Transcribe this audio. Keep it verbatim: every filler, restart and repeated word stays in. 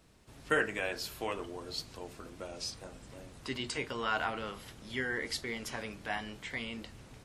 Prepared the guys for the wars, hope for the best kind of thing. Did you take a lot out of your experience having been trained